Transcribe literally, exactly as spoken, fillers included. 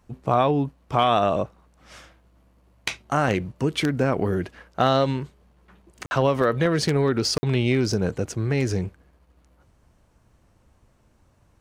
Pau pa. I butchered that word. Um, however, I've never seen a word with so many U's in it. That's amazing.